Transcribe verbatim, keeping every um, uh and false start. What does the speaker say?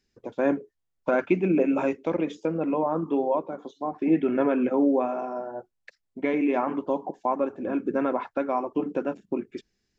انت فاهم. فاكيد اللي اللي هيضطر يستنى اللي هو عنده قطع في صباع في ايده، انما اللي هو جاي لي عنده توقف في عضله القلب ده انا بحتاج على طول تدخل في